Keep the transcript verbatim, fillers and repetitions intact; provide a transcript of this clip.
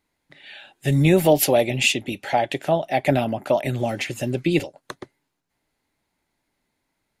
The new Volkswagen should be practical, economical and larger than the Beetle.